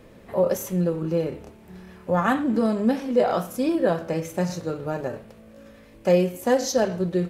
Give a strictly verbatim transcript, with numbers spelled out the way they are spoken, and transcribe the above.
واسم الولاد، وعندهم مهلة قصيرة تيسجلوا الولد. تيتسجل بده